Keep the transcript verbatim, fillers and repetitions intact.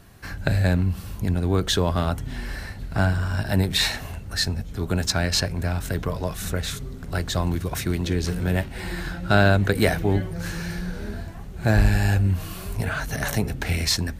Um, you know, they worked so hard, uh, and it was. Listen, they were going to tie a second half. They brought a lot of fresh legs on. We've got a few injuries at the minute, um, but yeah, well, um, you know, I, th- I think the pace and the